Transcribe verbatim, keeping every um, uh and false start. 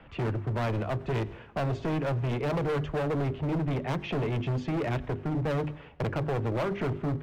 here to provide an update on the state of the Amador Tuolumne Community Action Agency, A T C A Food Bank, and a couple of the larger food